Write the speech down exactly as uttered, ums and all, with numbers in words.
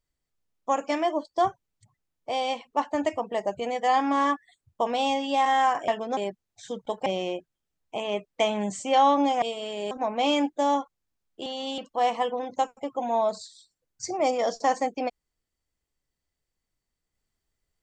¿Por qué me gustó? Es bastante completa. Tiene drama, comedia, algunos eh, su toque de eh, tensión en eh, momentos y pues algún toque como s- sí medio, o sea, sentimental.